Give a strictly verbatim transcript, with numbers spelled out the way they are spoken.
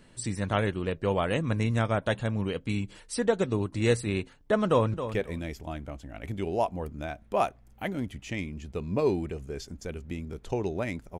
စီစဉ်ထားတယ်လို့လည်းပြောပါတယ်မနေ့ညကတိုက်ခိုက်မှုတွေအပြီးစစ်တပ်ကတို့ D S A တပ်မတော် get a nice line bouncing around I can do a lot more than that but I'm going to change the mode of this instead of being the total length